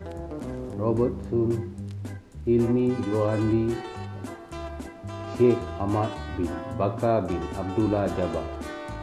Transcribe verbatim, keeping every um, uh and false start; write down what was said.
Robertson, Hilmi Rohandi, Sheikh Ahmad bin Bakar bin Abdullah Jabbar.